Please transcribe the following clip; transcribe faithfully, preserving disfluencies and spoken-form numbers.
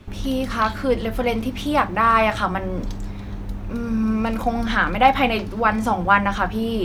พี่คะคือ reference ที่พี่อยากได้อะค่ะมันมันคงหาไม่ได้ภายในวันสองวันนะคะพี่